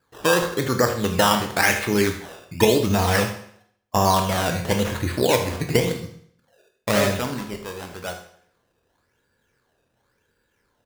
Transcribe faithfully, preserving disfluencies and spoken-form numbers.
first introduction of Bond is actually GoldenEye on uh, Nintendo sixty-four, just the game. And so many hits of introduction.